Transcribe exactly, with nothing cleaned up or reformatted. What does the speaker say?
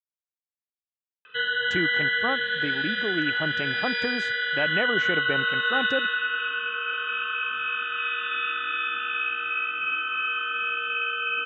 To confront the legally hunting hunters that never should have been confronted,